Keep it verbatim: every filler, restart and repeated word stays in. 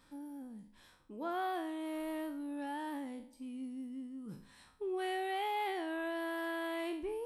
Whatever I do, wherever I be,